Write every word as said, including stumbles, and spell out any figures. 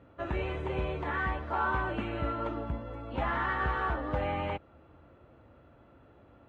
The reason I call you Yahweh.